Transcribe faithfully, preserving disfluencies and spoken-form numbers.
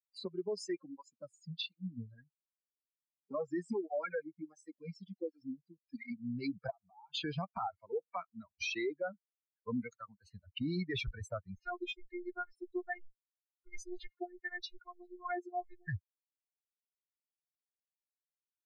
sobre você, como você está se sentindo, né? Então, às vezes eu olho ali, tem uma sequência de coisas muito meio para baixo, eu já paro, falo, opa, não, chega, vamos ver o que está acontecendo aqui, deixa eu prestar atenção, deixa eu entender para ver se tudo bem. Por isso não tinha como a internet em calma não é resolvida.